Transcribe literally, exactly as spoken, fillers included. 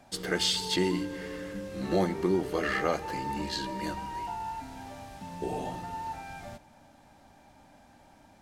Страстей мой был вожатый неизменный он.